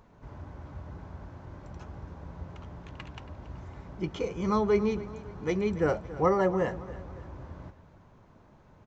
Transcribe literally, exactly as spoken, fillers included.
You can't, you know, they need, they need to, what do they win?